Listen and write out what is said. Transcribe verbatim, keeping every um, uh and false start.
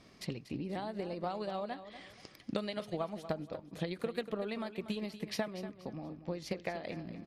selectividad de la I V A U de ahora, donde nos jugamos tanto. O sea, yo creo que el problema que tiene este examen, como puede ser en